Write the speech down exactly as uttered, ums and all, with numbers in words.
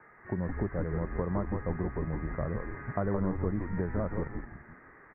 cunoscute ale unor formații sau grupuri muzicale, ale unor soliști deja